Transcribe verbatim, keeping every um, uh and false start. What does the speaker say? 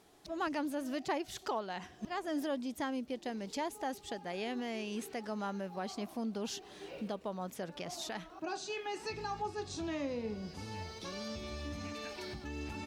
Pomagam zazwyczaj w szkole. Razem z rodzicami pieczemy ciasta, sprzedajemy i z tego mamy właśnie fundusz do pomocy orkiestrze. Prosimy sygnał muzyczny.